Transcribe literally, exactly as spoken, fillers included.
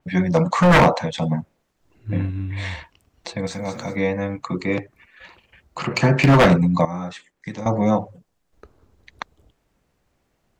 위험이 너무 큰 것 같아요, 저는. 네. 음. 제가 생각하기에는 그게 그렇게 할 필요가 있는가 싶기도 하고요.